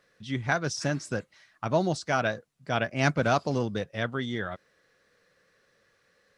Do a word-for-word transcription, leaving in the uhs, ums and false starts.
Do you have a sense that I've almost got to got to amp it up a little bit every year?